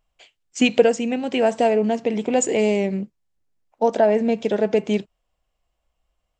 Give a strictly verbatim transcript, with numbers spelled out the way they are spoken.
Sí, pero sí me motivaste a ver unas películas. Em, otra vez me quiero repetir